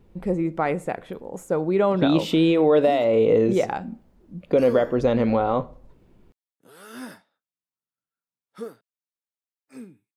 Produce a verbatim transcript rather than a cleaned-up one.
because he's bisexual. So we don't know. He, she, or they is yeah. going to represent him well.